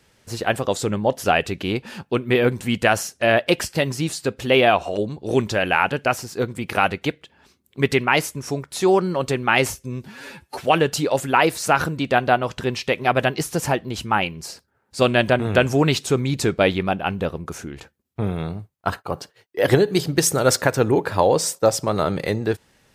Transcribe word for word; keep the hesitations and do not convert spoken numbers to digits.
dass ich einfach auf so eine Mod-Seite gehe und mir irgendwie das äh, extensivste Player-Home runterlade, das es irgendwie gerade gibt, mit den meisten Funktionen und den meisten Quality-of-Life-Sachen, die dann da noch drin stecken, aber dann ist das halt nicht meins, sondern dann, mhm. dann wohne ich zur Miete bei jemand anderem gefühlt. Mhm. Ach Gott. Erinnert mich ein bisschen an das Kataloghaus, das man am Ende